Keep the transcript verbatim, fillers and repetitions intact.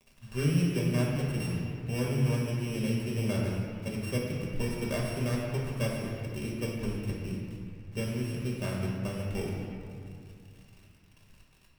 Greenleaf did not petition, born in Normandy in eighteen eleven, and accepted the post of astronautical professor at the Eclipse Institute, then recently founded by Nepal.